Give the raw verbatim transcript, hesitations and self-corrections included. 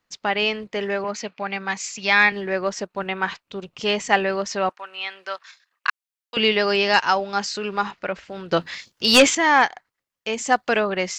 transparente, luego se pone más cian, luego se pone más turquesa, luego se va poniendo azul y luego llega a un azul más profundo. Y esa, esa progresión